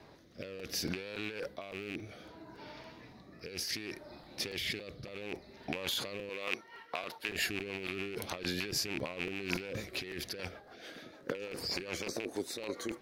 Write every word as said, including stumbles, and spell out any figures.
Evet değerli abim, eski teşkilatların başkanı olan Artvin Şube Müdürü Hacı Cesim abimiz de keyifte. Evet, yaşasın kutsal Türk